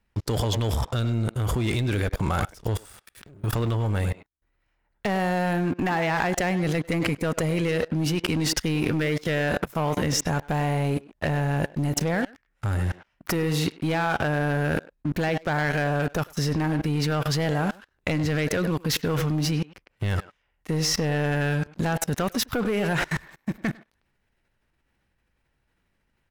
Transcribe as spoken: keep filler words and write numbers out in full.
toch alsnog een, een goede indruk hebt gemaakt? Of valt het nog wel mee? Uh, nou ja, uiteindelijk denk ik dat de hele muziekindustrie een beetje valt en staat bij uh, netwerk. Ah, ja. Dus ja, uh, blijkbaar uh, dachten ze, nou, die is wel gezellig. En ze weet ook nog eens veel van muziek. Ja. Dus uh, laten we dat eens proberen.